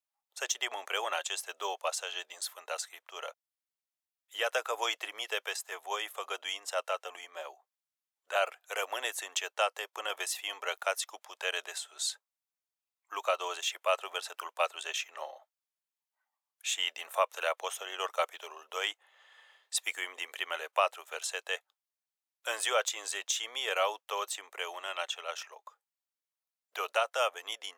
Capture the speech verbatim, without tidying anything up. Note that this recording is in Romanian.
Să citim împreună aceste două pasaje din Sfânta Scriptură. Iată că voi trimite peste voi făgăduința Tatălui meu, dar rămâneți în cetate până veți fi îmbrăcați cu putere de sus. Luca douăzeci și patru, versetul patruzeci și nouă. Și din Faptele Apostolilor, capitolul doi, spicuim din primele patru versete, în ziua cincizecimii erau toți împreună în același loc. Deodată a venit din